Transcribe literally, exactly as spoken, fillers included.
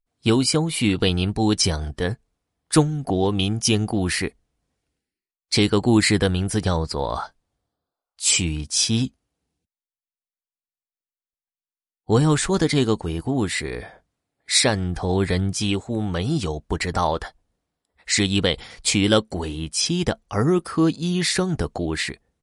由肖旭为您播讲的中国民间故事。这个故事的名字叫做娶妻。我要说的这个鬼故事，汕头人几乎没有不知道的，是一位娶了鬼妻的儿科医生的故事。